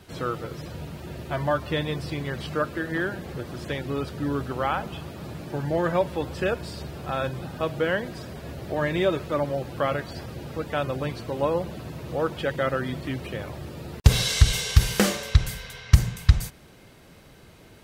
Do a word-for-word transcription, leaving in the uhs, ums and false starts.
service. I'm Mark Kenyon, Senior Instructor here with the Saint Louis Guru Garage. For more helpful tips on hub bearings or any other Federal-Mogul products, click on the links below or check out our YouTube channel.